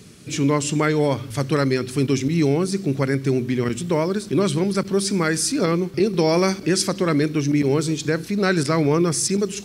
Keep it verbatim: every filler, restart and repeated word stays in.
O nosso maior faturamento foi em dois mil e onze, com quarenta e um bilhões de dólares, e nós vamos aproximar esse ano em dólar. Esse faturamento de dois mil e onze, a gente deve finalizar o ano acima dos